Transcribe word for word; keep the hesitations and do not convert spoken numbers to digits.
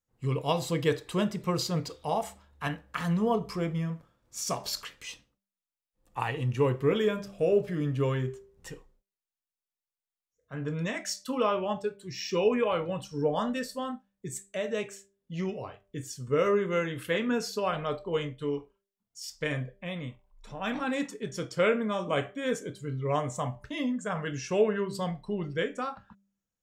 You'll also get twenty percent off an annual premium subscription. I enjoy Brilliant, hope you enjoy it too. And the next tool I wanted to show you, I want to run this one, it's edX U I. It's very, very famous, so I'm not going to spend any time on it. It's a terminal like this. It will run some pings and will show you some cool data.